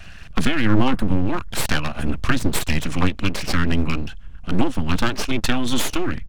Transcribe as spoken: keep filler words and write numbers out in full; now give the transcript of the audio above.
A very remarkable work, Stella, in the present state of light literature in England. A novel that actually tells a story.